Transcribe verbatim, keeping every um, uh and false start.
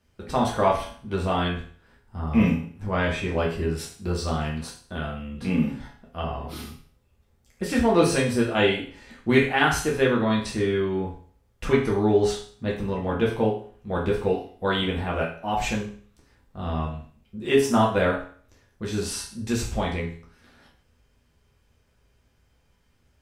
Thomas Croft designed, um, mm. who I actually like his designs, and mm. um, it's just one of those things that I we had asked if they were going to tweak the rules, make them a little more difficult, more difficult, or even have that option. Um, it's not there, which is disappointing.